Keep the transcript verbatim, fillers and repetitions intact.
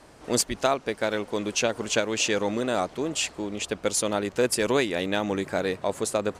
Un spital pe care îl conducea Crucea Roșie Română atunci, cu niște personalități eroi ai neamului care au fost adăpostiți